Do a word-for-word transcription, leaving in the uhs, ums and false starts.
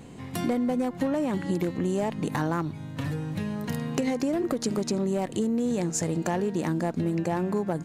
dan banyak pula yang hidup liar di alam. Kehadiran kucing-kucing liar ini yang seringkali dianggap mengganggu bagi